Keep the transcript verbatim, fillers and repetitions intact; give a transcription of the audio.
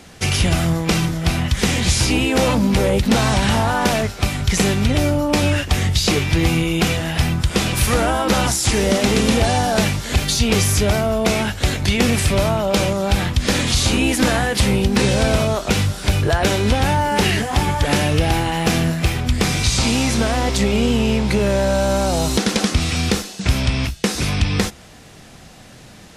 Come, she won't break my heart, 'cause I knew she'd be from Australia. She is so beautiful, she's my dream girl. La la la, la la, she's my dream girl.